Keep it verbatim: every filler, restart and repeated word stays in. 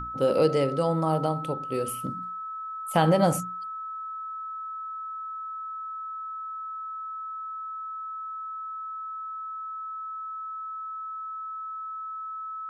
ödevde onlardan topluyorsun. Sende nasıl?